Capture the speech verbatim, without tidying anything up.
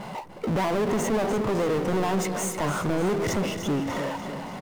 Dávejte si na to pozor, je ten váš vztah velmi křehký.